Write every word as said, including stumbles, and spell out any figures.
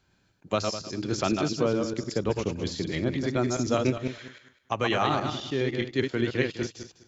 Was interessant ist, weil es gibt ja doch schon ein bisschen länger, diese ganzen Sachen. Aber ja, ich äh, gebe dir völlig recht.